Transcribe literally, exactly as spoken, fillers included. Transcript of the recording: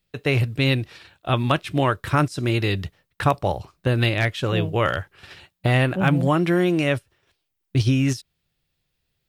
that they had been a much more consummated couple than they actually mm-hmm. were. And mm-hmm. I'm wondering if he's